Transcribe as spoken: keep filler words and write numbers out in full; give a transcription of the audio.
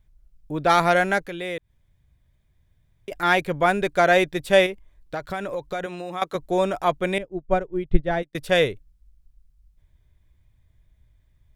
उदाहरणक लेल, जखन व्यक्ति आँखि बन्द करैत छै तखन ओकर मुँहक कोन अपने ऊपर उठि जाइत छै।